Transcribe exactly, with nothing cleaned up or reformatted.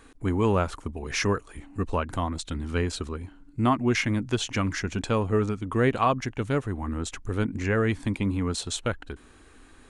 "We will ask the boy shortly," replied Coniston evasively, not wishing at this juncture to tell her that the great object of everyone was to prevent Jerry thinking he was suspected.